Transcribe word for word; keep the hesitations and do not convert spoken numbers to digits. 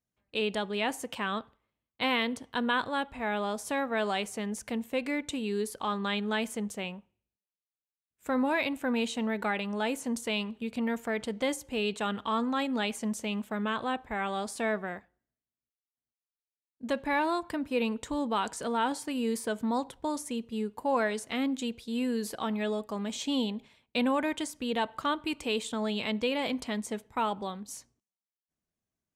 A W S account, and a MATLAB Parallel Server license configured to use online licensing. For more information regarding licensing, you can refer to this page on online licensing for MATLAB Parallel Server. The Parallel Computing Toolbox allows the use of multiple C P U cores and G P Us on your local machine in order to speed up computationally and data-intensive problems.